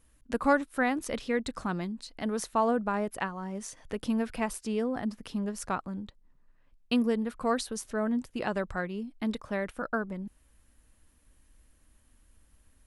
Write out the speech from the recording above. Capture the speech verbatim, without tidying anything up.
The court of France adhered to Clement and was followed by its allies, the King of Castile and the King of Scotland. England, of course, was thrown into the other party and declared for Urban.